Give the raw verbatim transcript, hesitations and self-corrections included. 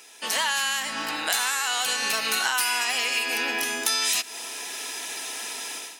I'm out of my mind.